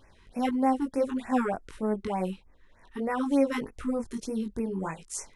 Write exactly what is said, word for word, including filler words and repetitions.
He had never given her up for a day, and now the event proved that he had been right.